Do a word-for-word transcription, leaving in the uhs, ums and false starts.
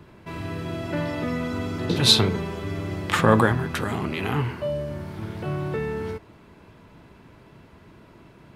Just some programmer drone, you know?